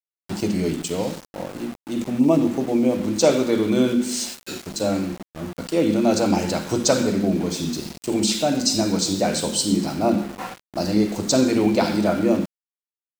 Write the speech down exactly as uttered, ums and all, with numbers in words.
이렇게 되어 있죠. 어, 이, 이 본문만 놓고 보면 문자 그대로는 곧장 깨어 일어나자 말자 곧장 데리고 온 것인지 조금 시간이 지난 것인지 알 수 없습니다만 만약에 곧장 데려온 게 아니라면